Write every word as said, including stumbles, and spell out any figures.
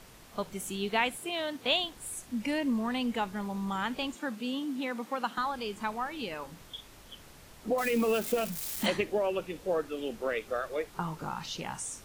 Hope to see you guys soon. Thanks. Good morning, Governor Lamont. Thanks for being here before the holidays. How are you? Good morning, Melissa. I think we're all looking forward to a little break, aren't we? Oh, gosh, yes.